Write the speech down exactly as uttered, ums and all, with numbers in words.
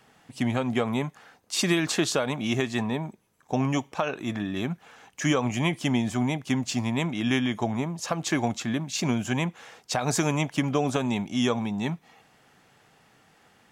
김현경님, 칠일칠사님, 이혜진님, 공육팔일일님, 주영주님, 김인숙님, 김진희님, 일일일공님, 삼칠공칠님, 신은수님, 장승은님, 김동선님, 이영민님,